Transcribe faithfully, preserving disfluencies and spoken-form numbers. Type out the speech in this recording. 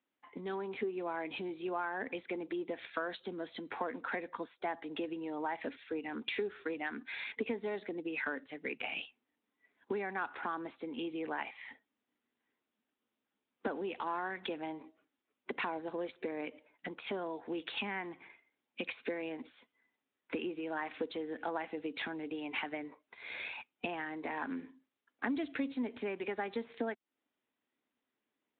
knowing who you are and whose you are is going to be the first and most important critical step in giving you a life of freedom, true freedom, because there's going to be hurts every day. We are not promised an easy life, but we are given the power of the Holy Spirit until we can experience the easy life, which is a life of eternity in heaven. And um, I'm just preaching it today because I just feel like